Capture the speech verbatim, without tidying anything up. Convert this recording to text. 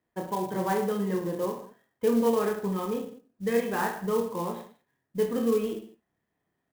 pel treball del llaurador té un valor econòmic derivat del cost de produir